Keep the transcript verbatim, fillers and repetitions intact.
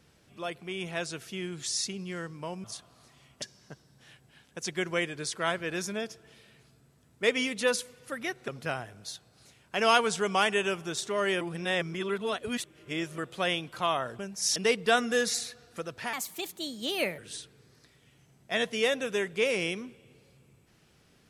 like me, has a few senior moments. That's a good way to describe it, isn't it? Maybe you just forget them times. I know I was reminded of the story of when they were playing cards, and they'd done this for the past fifty years. And at the end of their game,